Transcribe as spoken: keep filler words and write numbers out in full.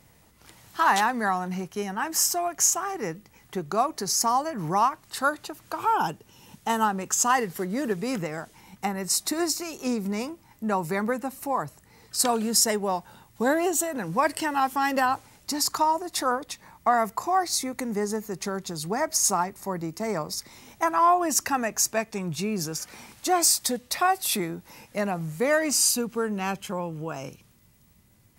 Hi, I'm Marilyn Hickey, and I'm so excited to go to Solid Rock Church of God. And I'm excited for you to be there. And it's Tuesday evening, November the fourth. So you say, well, where is it and what can I find out? Just call the church, or of course you can visit the church's website for details. And always come expecting Jesus just to touch you in a very supernatural way.